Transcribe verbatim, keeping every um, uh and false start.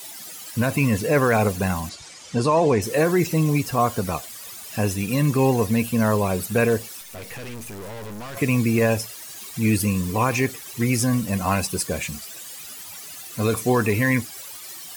Nothing is ever out of bounds. As always, everything we talk about has the end goal of making our lives better by cutting through all the marketing B S using logic, reason, and honest discussions. I look forward to hearing